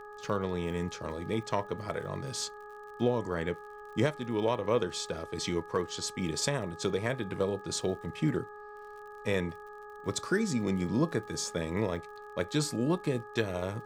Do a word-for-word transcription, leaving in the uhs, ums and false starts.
externally and internally. They talk about it on this blog write-up. You have to do a lot of other stuff as you approach the speed of sound. And so they had to develop this whole computer. And what's crazy when you look at this thing, like, like just look at uh,